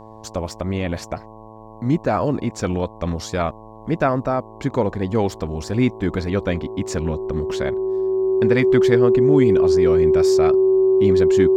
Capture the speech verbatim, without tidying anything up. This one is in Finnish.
joustavasta mielestä. Mitä on itseluottamus ja mitä on tämä psykologinen joustavuus ja liittyykö se jotenkin itseluottamukseen? Entä liittyykö se johonkin muihin asioihin tässä ihmisen psyykkeessä?